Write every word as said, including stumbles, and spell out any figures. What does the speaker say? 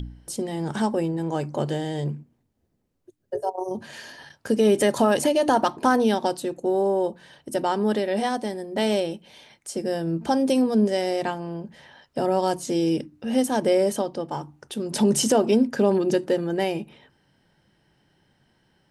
진행하고 있는 거 있거든. 그래서 그게 이제 거의 세 개 다 막판이어가지고 이제 마무리를 해야 되는데 지금 펀딩 문제랑 여러 가지 회사 내에서도 막 좀 정치적인 그런 문제 때문에